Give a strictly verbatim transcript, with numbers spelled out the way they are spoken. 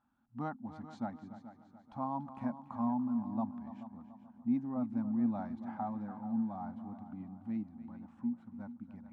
Bert was excited. Tom kept calm and lumpish, but neither of them realized how their own lives were to be invaded by the fruits of that beginning.